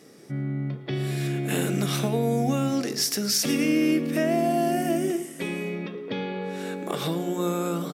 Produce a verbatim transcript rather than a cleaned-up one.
And the whole world is still sleeping. My whole world